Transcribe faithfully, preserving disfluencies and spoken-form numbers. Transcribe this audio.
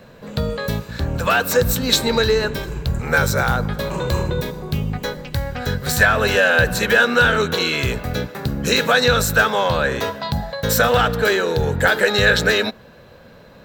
Двадцать с лишним лет назад взял я тебя на руки и понес домой, сладкую, как и нежный